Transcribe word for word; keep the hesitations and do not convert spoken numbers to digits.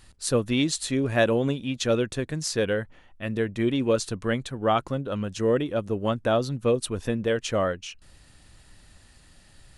So these two had only each other to consider, and their duty was to bring to Rockland a majority of the one thousand votes within their charge.